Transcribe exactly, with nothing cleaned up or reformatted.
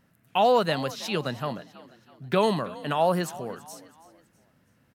all of them with shield and helmet, Gomer and all his hordes.